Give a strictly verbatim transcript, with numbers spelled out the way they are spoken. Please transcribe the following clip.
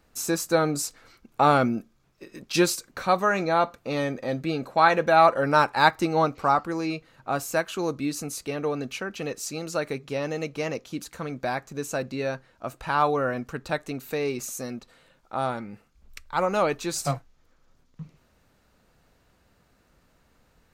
systems um, just covering up and, and being quiet about or not acting on properly uh, sexual abuse and scandal in the church. And it seems like again and again it keeps coming back to this idea of power and protecting face. And um, I don't know, it just... Oh.